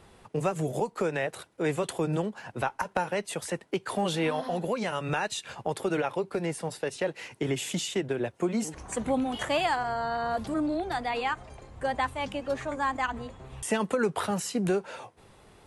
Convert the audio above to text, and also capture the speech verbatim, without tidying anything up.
On va vous reconnaître et votre nom va apparaître sur cet écran géant. En gros, il y a un match entre de la reconnaissance faciale et les fichiers de la police. C'est pour montrer à euh, tout le monde, d'ailleurs, que tu as fait quelque chose d'interdit. C'est un peu le principe de...